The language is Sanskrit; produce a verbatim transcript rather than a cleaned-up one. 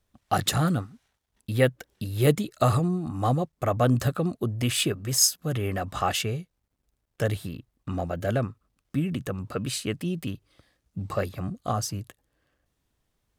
अजानं यत् यदि अहं मम प्रबन्धकम् उद्दिश्य विस्वरेण भाषे, तर्हि मम दलं पीडितं भविष्यतीति भयम् आसीत्।